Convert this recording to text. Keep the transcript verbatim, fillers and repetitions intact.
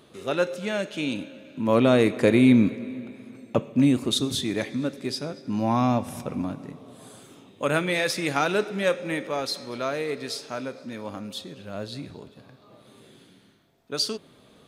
गलतियाँ की, मौलाए करीम अपनी खुसूसी रहमत के साथ मुआफ़ फरमा दे और हमें ऐसी हालत में अपने पास बुलाए जिस हालत में वो हमसे राज़ी हो जाए। रसूल